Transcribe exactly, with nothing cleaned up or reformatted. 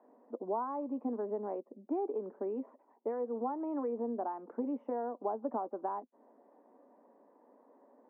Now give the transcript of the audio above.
why the conversion rates did increase, there is one main reason that I'm pretty sure was the cause of that.